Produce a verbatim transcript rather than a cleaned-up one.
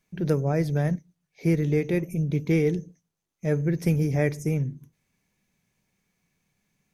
To the wise man he related in detail everything he had seen.